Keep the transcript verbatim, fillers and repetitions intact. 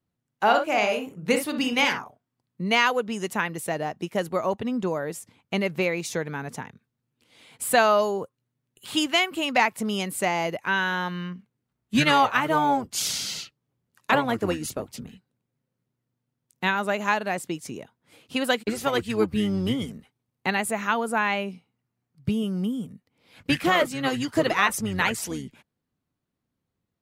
Okay, this would be now. Now would be the time to set up because we're opening doors in a very short amount of time. So he then came back to me and said, um, you, you know, know, I don't, don't I don't like the way you spoke to me. And I was like, how did I speak to you? He was like, I just felt like you were being mean. And I said, how was I being mean? Because, you know, you could have asked me nicely.